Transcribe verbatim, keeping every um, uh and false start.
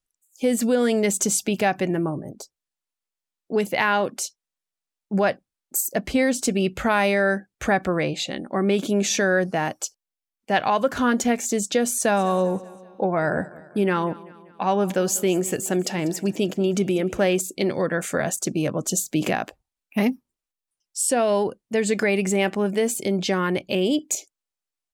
his willingness to speak up in the moment without what appears to be prior preparation, or making sure that that all the context is just so, or, you know, all of those things that sometimes we think need to be in place in order for us to be able to speak up. Okay. So there's a great example of this in John eight.